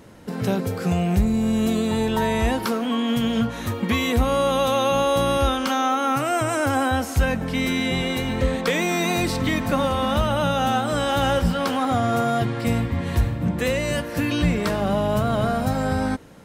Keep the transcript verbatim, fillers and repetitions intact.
तकमीले गम भी हो ना सकी, इश्क को आज़मा के देख लिया।